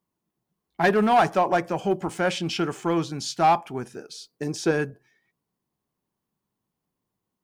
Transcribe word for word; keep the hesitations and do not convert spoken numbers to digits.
I don't know. I thought like the whole profession should have frozen, stopped with this and said,